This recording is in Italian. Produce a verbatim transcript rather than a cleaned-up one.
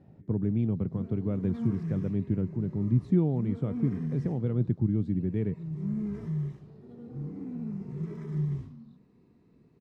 problemino per quanto riguarda il surriscaldamento in alcune condizioni, insomma, quindi siamo veramente curiosi di vedere